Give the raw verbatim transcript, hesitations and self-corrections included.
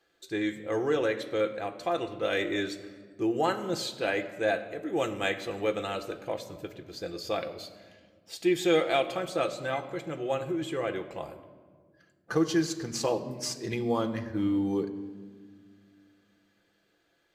Steve, a real expert. Our title today is The One Mistake That Everyone Makes on Webinars That Cost Them fifty percent of Sales. Steve, sir, our time starts now. Question number one, who is your ideal client? Coaches, consultants, anyone who